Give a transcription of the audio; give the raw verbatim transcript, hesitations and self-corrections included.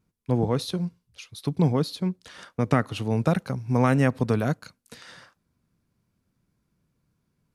нову гостю, наступну гостю. Вона також волонтерка Меланія Подоляк.